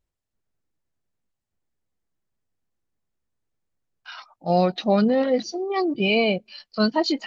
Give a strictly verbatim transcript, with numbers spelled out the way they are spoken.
어, 저는 십 년 뒤에, 전 사실